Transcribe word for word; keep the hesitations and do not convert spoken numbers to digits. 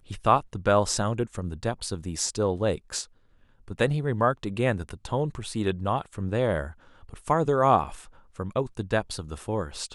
He thought the bell sounded from the depths of these still lakes, but then he remarked again that the tone proceeded not from there, but farther off, from out the depths of the forest.